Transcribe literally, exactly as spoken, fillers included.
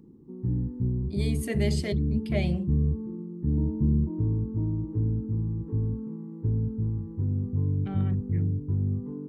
E aí você deixa ele com quem? Ah,